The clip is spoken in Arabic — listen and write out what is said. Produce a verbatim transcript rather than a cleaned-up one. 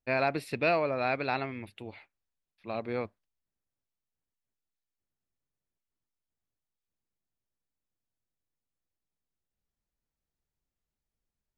هي العاب السباق ولا العاب العالم المفتوح في العربيات؟